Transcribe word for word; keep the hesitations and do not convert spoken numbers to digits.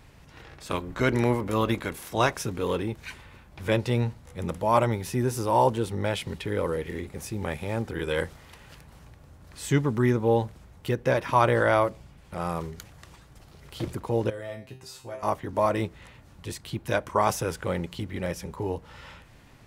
So good movability, good flexibility. Venting in the bottom, you can see this is all just mesh material right here. You can see my hand through there. Super breathable, get that hot air out, um, keep the cold air in, get the sweat off your body. Just keep that process going to keep you nice and cool.